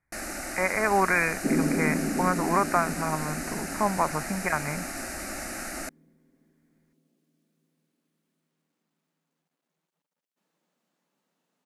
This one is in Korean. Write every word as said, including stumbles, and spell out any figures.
에에오를 이렇게 보면서 울었다는 사람은 또 처음 봐서 신기하네.